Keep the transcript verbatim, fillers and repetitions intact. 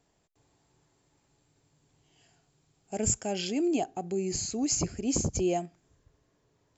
расскажи мне об иисусе христе